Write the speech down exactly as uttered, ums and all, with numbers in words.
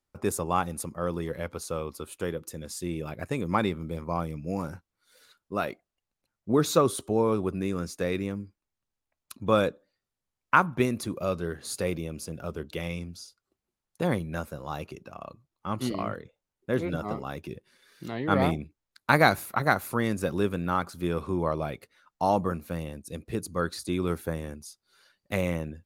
this a lot in some earlier episodes of Straight Up Tennessee. Like, I think it might even been volume one. Like, we're so spoiled with Neyland Stadium, but I've been to other stadiums and other games. There ain't nothing like it, dog. I'm mm. sorry. There's you're nothing not. like it. No, you're I right. mean, I got I got friends that live in Knoxville who are like Auburn fans and Pittsburgh Steelers fans, and